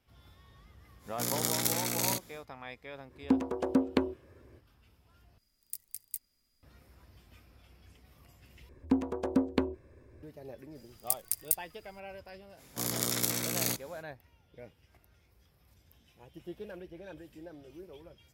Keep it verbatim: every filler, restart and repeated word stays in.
Rồi bố bố bố bố kêu thằng này kêu thằng kia. Đưa cha này đứng nhìn. Rồi đưa tay trước camera, đưa tay xuống. Cái này kiểu vậy này. Rồi. À chị chị cứ nằm đi, chị cứ nằm đi, chị nằm quý đủ lên.